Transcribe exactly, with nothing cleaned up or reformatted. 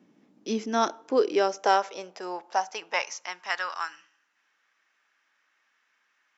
If not, put your stuff into plastic bags and pedal on.